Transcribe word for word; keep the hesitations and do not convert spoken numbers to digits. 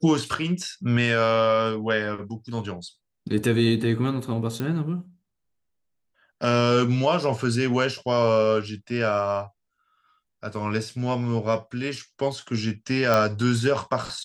beaucoup au sprint, mais euh, ouais, euh, beaucoup d'endurance. Et t'avais, t'avais combien d'entraînements par semaine un peu? Euh, moi, j'en faisais, ouais, je crois, euh, j'étais à... Attends, laisse-moi me rappeler, je pense que j'étais à deux heures par